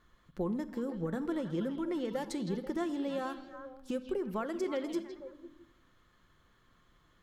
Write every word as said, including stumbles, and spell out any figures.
பொண்ணுக்கு உடம்புல எலும்புன்னு ஏதாச்சும் இருக்குதா இல்லையா? எப்படி வளைஞ்சு நெளிஞ்சு